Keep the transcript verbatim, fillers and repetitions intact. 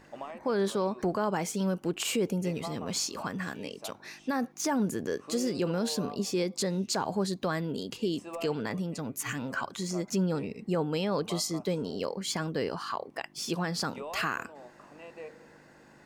或者说不告白是因为不确定这女生有没有喜欢他那种。那这样子的就是有没有什么一些征兆或是端倪可以给我们男听众参考，就是金牛女有没有就是对你有相对有好感，喜欢上他。